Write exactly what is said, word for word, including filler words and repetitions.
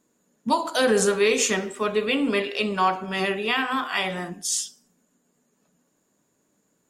Book a reservation for the Windmill in North Mariana Islands